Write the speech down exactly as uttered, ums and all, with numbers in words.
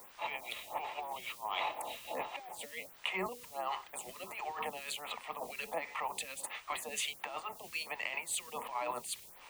That's right. Caleb Brown is one of the organizers for the Winnipeg protest who says he doesn't believe in any sort of violence